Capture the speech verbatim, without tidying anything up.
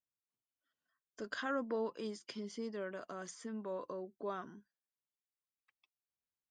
The caribou is considered a symbol of Guam.